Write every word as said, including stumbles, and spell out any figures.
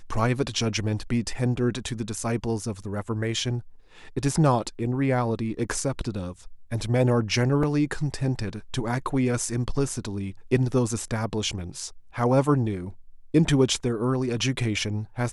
private judgment be tendered to the disciples of the Reformation, it is not, in reality, accepted of, and men are generally contented to acquiesce implicitly in those establishments, however new, into which their early education has